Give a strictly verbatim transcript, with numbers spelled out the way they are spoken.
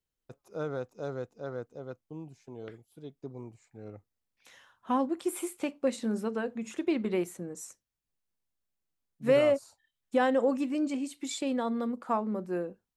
evet, evet, evet, evet. Bunu düşünüyorum. Sürekli bunu düşünüyorum. Halbuki siz tek başınıza da güçlü bir bireysiniz. Ve Biraz. yani o gidince hiçbir şeyin anlamı kalmadı.